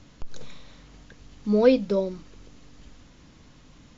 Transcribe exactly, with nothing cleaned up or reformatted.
мой дом